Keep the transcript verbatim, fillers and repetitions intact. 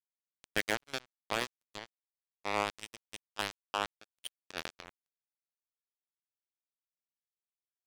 vergangenen zwei Saison war lediglich ein Tag gestellt.